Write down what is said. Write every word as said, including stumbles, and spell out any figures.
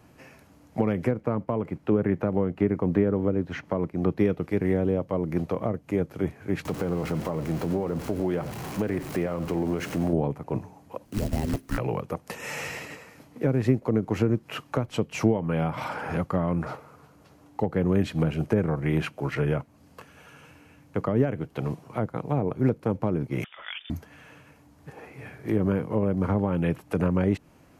Monen kertaan palkittu eri tavoin kirkon tiedonvälityspalkinto, tietokirjailijapalkinto, arkkiatri Risto Pelkosen palkinto, vuoden puhuja, merittiä on tullut myöskin muualta kuin alueelta. Jari Sinkkonen, kun sä nyt katsot Suomea, joka on kokenut ensimmäisen terrori-iskunsa ja joka on järkyttänyt aika lailla yllättävän paljonkin. Ja me olemme havainneet, että nämä